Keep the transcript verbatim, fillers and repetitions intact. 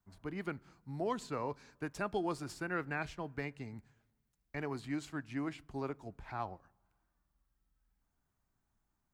But even more so, the temple was the center of national banking, and it was used for Jewish political power.